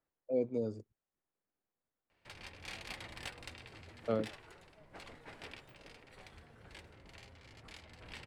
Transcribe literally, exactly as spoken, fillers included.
Evet, ne yazık. Evet.